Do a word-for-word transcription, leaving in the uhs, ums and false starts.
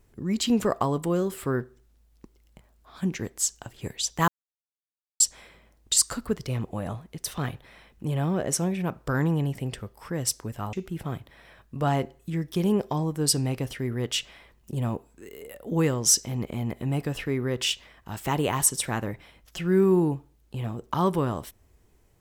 reaching for olive oil for hundreds of years. That just cook with the damn oil. It's fine. You know, as long as you're not burning anything to a crisp with olive, it should be fine. But you're getting all of those omega three rich, you know, oils and, and omega three rich uh, fatty acids rather through, you know, olive oil.